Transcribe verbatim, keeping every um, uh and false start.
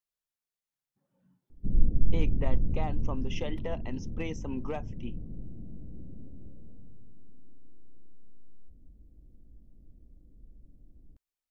Take that can from the shelter and spray some graffiti.